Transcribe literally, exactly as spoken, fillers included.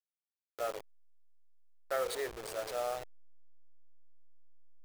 Claro, claro, sí, pues allá